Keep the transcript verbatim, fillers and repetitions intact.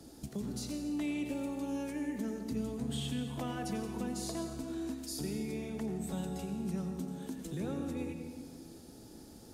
不见你的温柔，丢失花间幻想，岁月无法停留，留于。